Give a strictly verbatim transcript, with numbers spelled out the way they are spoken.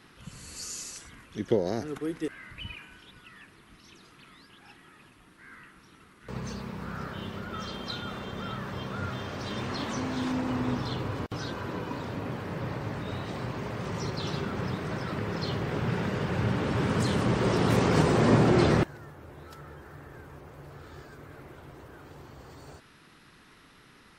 இப்போ அங்க போயிட்டு